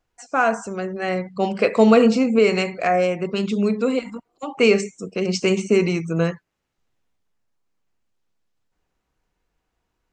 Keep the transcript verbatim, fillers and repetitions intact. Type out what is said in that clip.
fácil, mas né, como, que- como a gente vê, né? É, depende muito do, re- do contexto que a gente tem inserido, né?